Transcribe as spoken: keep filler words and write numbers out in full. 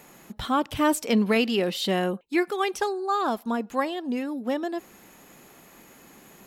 podcast and radio show, you're going to love my brand new Women of